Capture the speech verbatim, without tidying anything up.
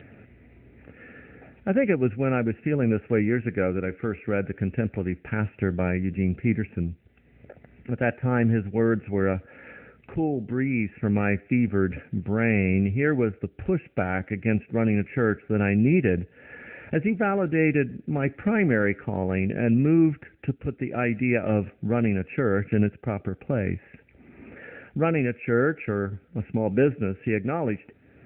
I think it was when I was feeling this way years ago that I first read The Contemplative Pastor by Eugene Peterson. At that time, his words were a cool breeze from my fevered brain. Here was the pushback against running a church that I needed, as he validated my primary calling and moved to put the idea of running a church in its proper place. Running a church or a small business, he acknowledged,